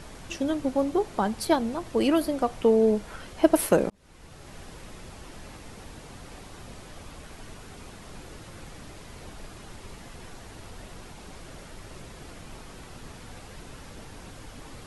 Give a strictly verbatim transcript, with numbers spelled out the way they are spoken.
주는 부분도 많지 않나? 뭐 이런 생각도 해봤어요.